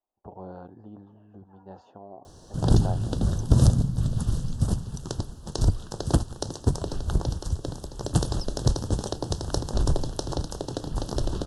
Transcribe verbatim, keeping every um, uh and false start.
pour euh, l'illumination végétale.